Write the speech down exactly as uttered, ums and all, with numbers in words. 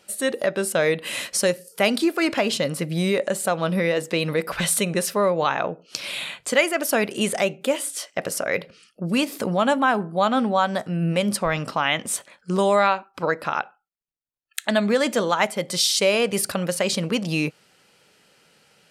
episode. So thank you for your patience if you are someone who has been requesting this for a while. Today's episode is a guest episode with one of my one-on-one mentoring clients, Laura Brookhart. And I'm really delighted to share this conversation with you.